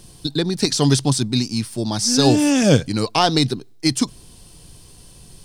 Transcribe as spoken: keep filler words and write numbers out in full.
let me take some responsibility for myself. Yeah. You know, I made them. It took